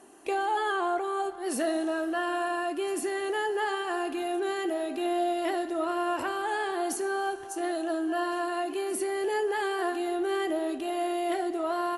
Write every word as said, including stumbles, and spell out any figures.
كرب سلم لاقي سلم لاقي من قيد وحاسب سلم لاقي سلم لاقي من قيد وحاسب